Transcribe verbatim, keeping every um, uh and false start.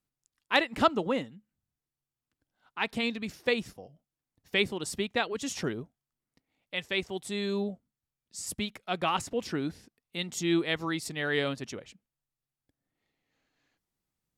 I didn't come to win. I came to be faithful. Faithful to speak that which is true, and faithful to speak a gospel truth into every scenario and situation.